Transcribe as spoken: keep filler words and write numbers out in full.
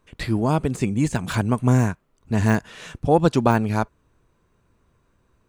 ถือว่าเป็นสิ่งที่สำคัญมากๆนะฮะเพราะว่าปัจจุบันครับ